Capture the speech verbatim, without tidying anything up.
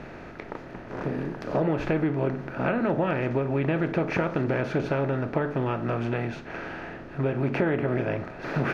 Uh, almost everybody, I don't know why, but we never took shopping baskets out in the parking lot in those days. But we carried everything.